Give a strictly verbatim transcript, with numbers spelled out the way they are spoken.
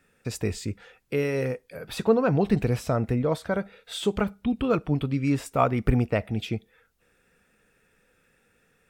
se stessi. E secondo me è molto interessante gli Oscar, soprattutto dal punto di vista dei premi tecnici.